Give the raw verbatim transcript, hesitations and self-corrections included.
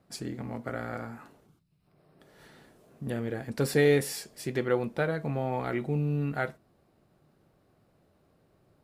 Así como para... Ya, mira. Entonces, si te preguntara como algún ar-